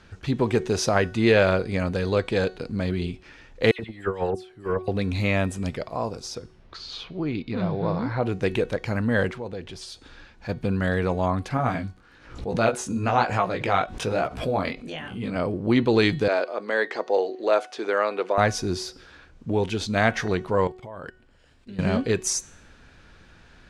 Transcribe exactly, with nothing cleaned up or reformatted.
People get this idea, you know, they look at maybe eighty year olds who are holding hands and they go, oh, that's so sweet. You know, mm-hmm. well, how did they get that kind of marriage? Well, they just have been married a long time. Well, that's not how they got to that point. Yeah. You know, we believe that a married couple left to their own devices will just naturally grow apart. Mm-hmm. You know, it's